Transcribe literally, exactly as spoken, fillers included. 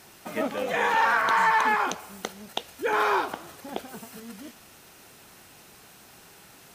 Get the... Yeah! Yeah!